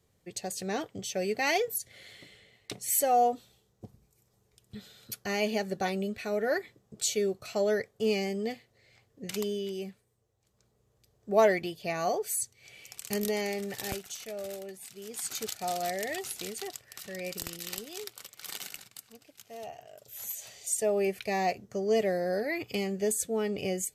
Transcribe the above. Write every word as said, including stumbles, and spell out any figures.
we test them out and show you guys. So I have the binding powder to color in the water decals. And then I chose these two colors. These are pretty. Look at this. So we've got glitter, and this one is